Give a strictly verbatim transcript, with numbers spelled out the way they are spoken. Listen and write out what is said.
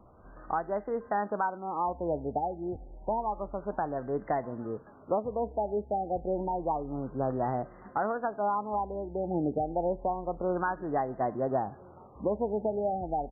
और जैसे इस चैनल के बारे में और कोई अपडेट आएगी तो हम आपको सबसे पहले अपडेट कर देंगे। वैसे दोस्तों अभी इस चैनल का ट्रेडमार्क जारी नहीं किया गया है और हो सकता है आने वाले एक दो महीने के अंदर इस चैनल का ट्रेडमार्क जारी कर दिया जाए। दोस्तों तो चलिए